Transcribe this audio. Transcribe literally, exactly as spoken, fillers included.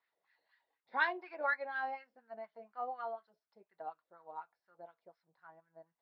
trying to get organized, and then I think, oh, well, I'll just take the dog for a walk, so that'll kill some time, and then